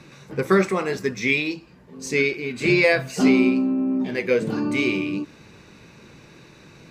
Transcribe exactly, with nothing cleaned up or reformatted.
The first one is the G, C, G, F, C, and it goes to the D.